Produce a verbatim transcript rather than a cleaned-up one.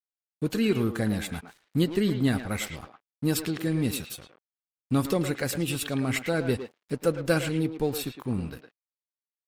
Утрирую, конечно. Не три дня прошло. Несколько месяцев. Но в том же космическом масштабе это даже не полсекунды.